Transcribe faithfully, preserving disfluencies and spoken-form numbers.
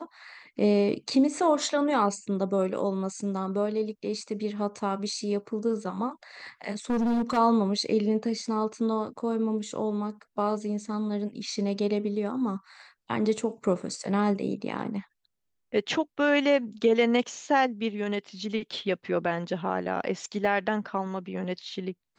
Eee, kimisi hoşlanıyor aslında böyle olmasından. Böylelikle, işte, bir hata, bir şey yapıldığı zaman, eee, sorumluluk almamış, elini taşın altına koymamış olmak bazı insanların işine gelebiliyor ama bence çok profesyonel değil yani. E, çok böyle geleneksel bir yöneticilik yapıyor bence hala. Eskilerden kalma bir yöneticilik